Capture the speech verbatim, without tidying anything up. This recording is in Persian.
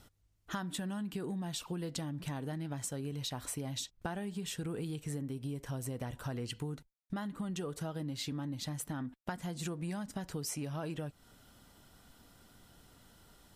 همچنان که او مشغول جمع کردن وسایل شخصیش برای شروع یک زندگی تازه در کالج بود، من کنج اتاق نشیمن نشستم و تجربیات و توصیه‌هایی را